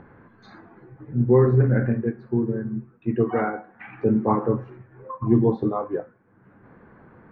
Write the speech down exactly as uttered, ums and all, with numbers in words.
Berzin attended school in Titograd, then part of Yugoslavia.